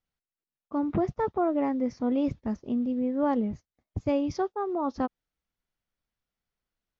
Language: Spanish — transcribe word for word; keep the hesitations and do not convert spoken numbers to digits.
Compuesta por grandes solistas individuales, se hizo famosa